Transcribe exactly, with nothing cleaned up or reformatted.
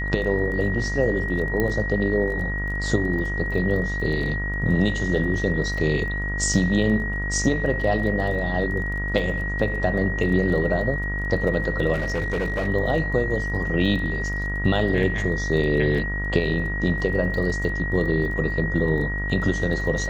pero la industria de los videojuegos ha tenido sus pequeños eh, nichos de luz en los que, si bien siempre que alguien haga algo perfectamente bien logrado, te prometo que lo van a hacer, pero cuando hay juegos horribles, mal hechos, eh, que in- integran todo este tipo de, por ejemplo, inclusiones forzadas,